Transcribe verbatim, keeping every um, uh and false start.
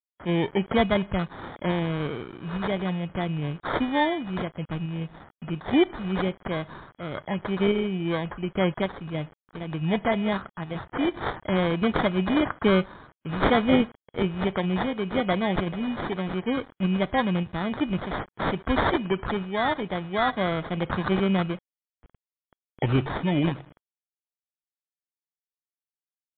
Euh, et Claire Dalpin, euh, vous avez en montagne souvent, vous accompagnez des groupes, vous êtes euh, intégré, en tous les cas, il y a, il y a des montagnards avertis, euh, donc ça veut dire que vous savez, et vous êtes en mesure de dire, ben non, aujourd'hui c'est dangereux, on n'y va pas, on n'emmène pas un groupe, mais c'est possible de prévoir et d'avoir, euh, enfin d'être raisonnable. Objectivement, oui.